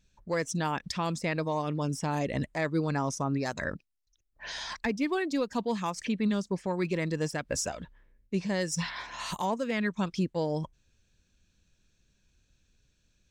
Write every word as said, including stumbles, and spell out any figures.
where it's not Tom Sandoval on one side and everyone else on the other. I did want to do a couple housekeeping notes before we get into this episode, because all the Vanderpump people